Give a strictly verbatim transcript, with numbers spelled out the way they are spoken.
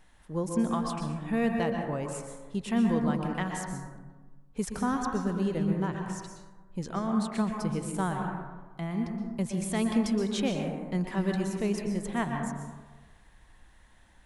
Wilson Ostrom heard that voice. He trembled like an aspen. His clasp of Alida relaxed. His arms dropped to his side, and, as he sank into a chair and covered his face with his hands,